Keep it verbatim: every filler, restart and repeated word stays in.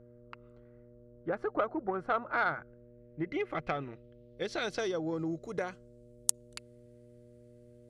Yase kwaku bonsam a ne din fata no esan sɛ yɛ wɔ no wukuda